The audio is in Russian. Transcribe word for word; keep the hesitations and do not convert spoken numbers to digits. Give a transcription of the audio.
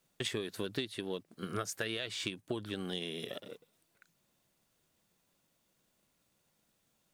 вот эти вот настоящие подлинные